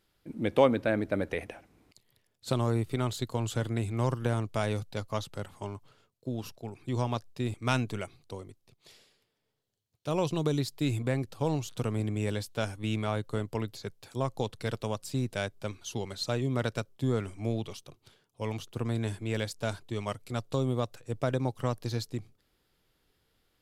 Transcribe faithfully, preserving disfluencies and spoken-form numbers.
me toimitaan ja mitä me tehdään. Sanoi finanssikonserni Nordean pääjohtaja Kasper von Koskull. Juha-Matti Mäntylä toimitti. Talousnobelisti Bengt Holmströmin mielestä viime aikojen poliittiset lakot kertovat siitä, että Suomessa ei ymmärretä työn muutosta. Holmströmin mielestä työmarkkinat toimivat epädemokraattisesti.